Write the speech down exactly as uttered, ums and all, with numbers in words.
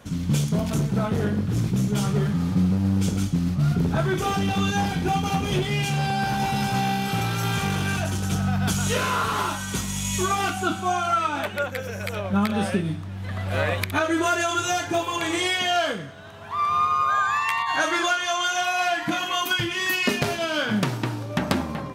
Out here. Out here. Everybody over there, come over here! Yeah! Rastafari! No, I'm just kidding. Everybody over there, come over here! Everybody over there, come over here!